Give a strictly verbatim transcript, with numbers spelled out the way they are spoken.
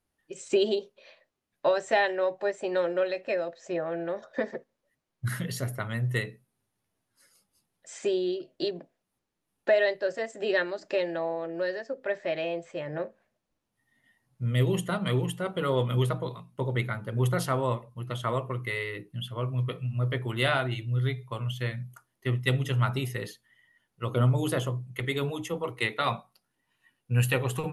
Sí, o sea, no, pues si no, no le quedó opción, ¿no? Exactamente. Sí, y pero entonces digamos que no, no es de su preferencia, ¿no? Me gusta, me gusta, pero me gusta po- poco picante. Me gusta el sabor, me gusta el sabor porque tiene un sabor muy, pe- muy peculiar y muy rico, no sé, tiene, tiene muchos matices. Lo que no me gusta es eso, que pique mucho porque, claro, no estoy acostumbrado